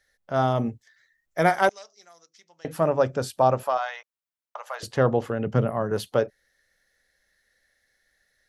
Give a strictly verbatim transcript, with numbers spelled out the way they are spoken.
Um, and I, I love, you know, that people make fun of like the Spotify. Spotify is terrible for independent artists, but